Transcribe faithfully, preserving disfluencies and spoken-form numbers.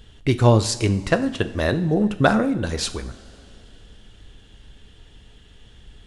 Because intelligent men won't marry nice women.